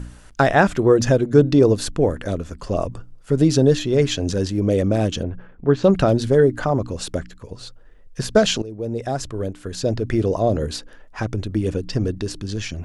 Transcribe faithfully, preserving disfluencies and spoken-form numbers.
I afterwards had a good deal of sport out of the club, for these initiations, as you may imagine, were sometimes very comical spectacles, especially when the aspirant for centipedal honors happened to be of a timid disposition.